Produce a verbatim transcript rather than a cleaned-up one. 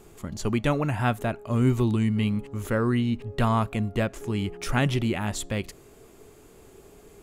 So we don't want to have that overlooming, very dark and depthly tragedy aspect